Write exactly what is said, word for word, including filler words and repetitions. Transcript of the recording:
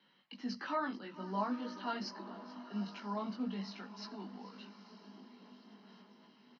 It is currently the largest high school in the Toronto District School Board.